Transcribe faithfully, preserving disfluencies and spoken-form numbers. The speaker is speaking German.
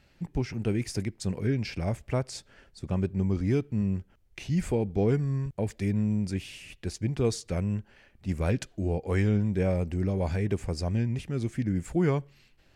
Busch unterwegs, da gibt es so einen Eulenschlafplatz, sogar mit nummerierten Kieferbäumen, auf denen sich des Winters dann die Waldohreulen der Dölauer Heide versammeln. Nicht mehr so viele wie früher,